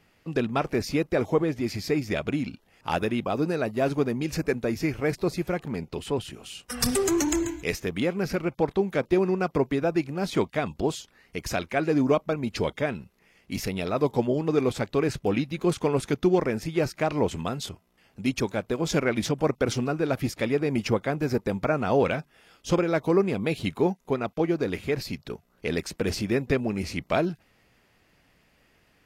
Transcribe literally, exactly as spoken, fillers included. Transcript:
Del martes siete al jueves dieciséis de abril, ha derivado en el hallazgo de mil setenta y seis restos y fragmentos óseos. Este viernes se reportó un cateo en una propiedad de Ignacio Campos, exalcalde de Uruapan, Michoacán, y señalado como uno de los actores políticos con los que tuvo rencillas Carlos Manzo. Dicho cateo se realizó por personal de la Fiscalía de Michoacán desde temprana hora, sobre la Colonia México, con apoyo del Ejército, el expresidente municipal